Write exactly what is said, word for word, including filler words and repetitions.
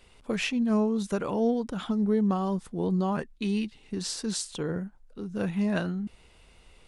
for she knows that old hungry mouth will not eat his sister, the hen.